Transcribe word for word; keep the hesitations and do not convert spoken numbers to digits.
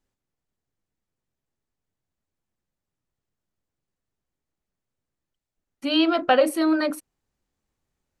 Sí, me parece una